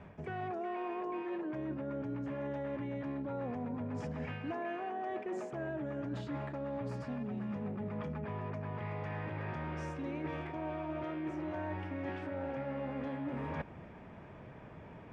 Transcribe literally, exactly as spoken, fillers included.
Golden ribbons and in bones, like a siren she calls to me. Sleep comes like a drug.